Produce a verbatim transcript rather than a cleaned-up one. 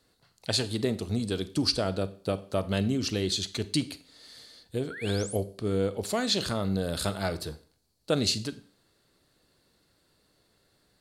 Hij zegt, je denkt toch niet dat ik toesta dat, dat, dat mijn nieuwslezers kritiek uh, op, uh, op Pfizer gaan, uh, gaan uiten? Dan is hij... De...